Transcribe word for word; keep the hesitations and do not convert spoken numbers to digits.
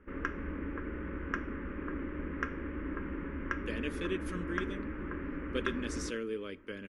benefited from breathing, but didn't necessarily like benefit